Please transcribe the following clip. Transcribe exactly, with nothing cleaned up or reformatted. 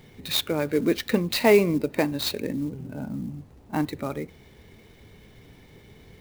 describe it, which contained the penicillin um, antibody.